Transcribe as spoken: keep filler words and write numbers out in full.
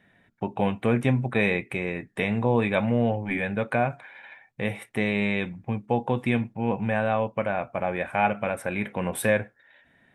Pues con todo el tiempo que, que tengo, digamos, viviendo acá, este, muy poco tiempo me ha dado para, para viajar, para salir, conocer.